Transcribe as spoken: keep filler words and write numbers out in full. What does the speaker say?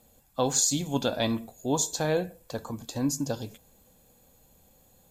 Auf sie wurde ein Großteil der Kompetenzen der Region